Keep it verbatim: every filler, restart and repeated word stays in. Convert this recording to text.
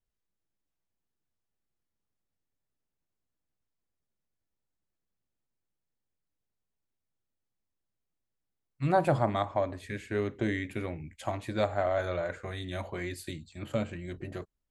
那这还蛮好的。其实对于这种长期在海外的来说，一年回一次已经算是一个比较